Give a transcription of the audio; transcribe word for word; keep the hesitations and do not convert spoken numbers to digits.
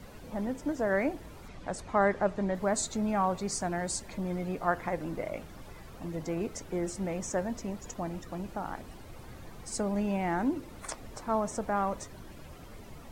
Independence, Missouri, as part of the Midwest Genealogy Center's Community Archiving Day. And the date is May seventeenth, twenty twenty-five. So Leanne, tell us about